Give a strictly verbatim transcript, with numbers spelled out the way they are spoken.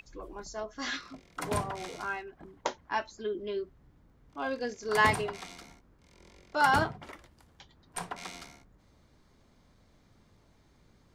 Just log myself out. Whoa, I'm an absolute noob. Probably because it's lagging. But